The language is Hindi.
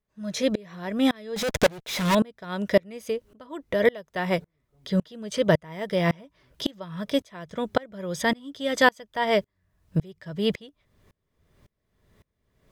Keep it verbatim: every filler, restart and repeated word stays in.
मुझे बिहार में आयोजित परीक्षाओं में काम करने से बहुत डर लगता है क्योंकि मुझे बताया गया है कि वहाँ के छात्रों पर भरोसा नहीं किया जा सकता है। वे कभी भी